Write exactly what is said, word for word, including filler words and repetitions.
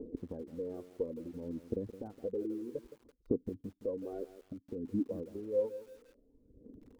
right now from Limon Fresca, I believe. So thank you so much. She said you are real.